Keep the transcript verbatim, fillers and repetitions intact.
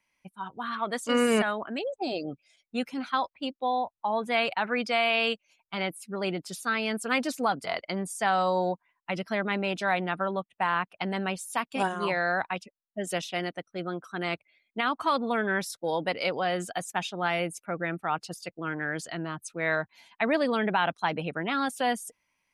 I thought, wow, this is Mm. so amazing. You can help people all day, every day, and it's related to science. And I just loved it. And so I declared my major. I never looked back. And then my second Wow. year, I took a position at the Cleveland Clinic, now called Learner School, but it was a specialized program for autistic learners. And that's where I really learned about applied behavior analysis